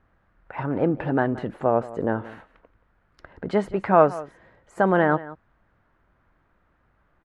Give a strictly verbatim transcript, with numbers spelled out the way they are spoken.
we haven't implemented fast enough. But just because someone else